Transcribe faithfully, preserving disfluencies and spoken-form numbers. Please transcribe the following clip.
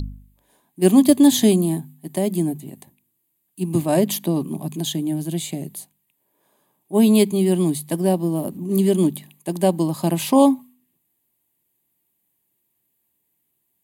Вернуть отношения – это один ответ. И бывает, что ну, отношения возвращаются. Ой, нет, не вернусь. Тогда было не вернуть. Тогда было хорошо.